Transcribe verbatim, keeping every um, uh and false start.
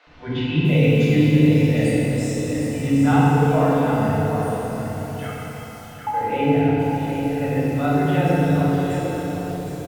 which he made his beneficence. He did not depart from it. For Ahab and his mother Jezebel